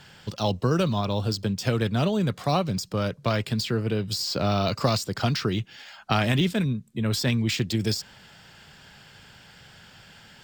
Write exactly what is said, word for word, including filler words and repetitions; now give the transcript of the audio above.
Alberta model has been touted not only in the province, but by conservatives uh, across the country, uh, and even, you know, saying we should do this